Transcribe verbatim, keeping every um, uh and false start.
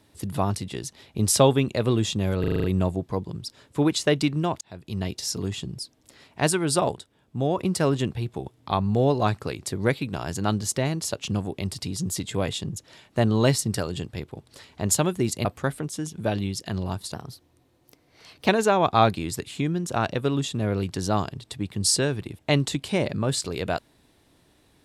advantages in solving evolutionarily novel problems for which they did not have innate solutions. As a result, more intelligent people are more likely to recognize and understand such novel entities and situations than less intelligent people, and some of these are preferences, values, and lifestyles. Kanazawa argues that humans are evolutionarily designed to be conservative and to care mostly about